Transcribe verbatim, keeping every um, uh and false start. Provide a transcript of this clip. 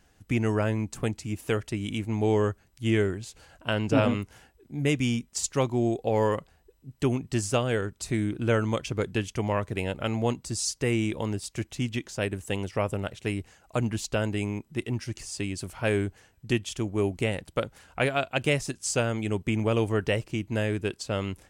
been around twenty, thirty, even more years, and mm-hmm. um, maybe struggle or don't desire to learn much about digital marketing and, and want to stay on the strategic side of things rather than actually understanding the intricacies of how digital will get. But I, I guess it's um, you know been well over a decade now that um,